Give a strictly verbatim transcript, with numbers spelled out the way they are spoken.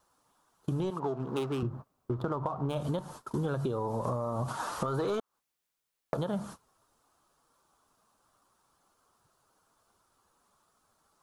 Thì nên gồm những cái gì để cho nó gọn nhẹ nhất, cũng như là kiểu uh, nó dễ nhất ấy.